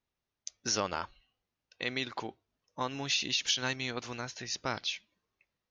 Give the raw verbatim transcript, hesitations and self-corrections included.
Zona: Emilku, on musi iść przynajmniej o dwunastej spać.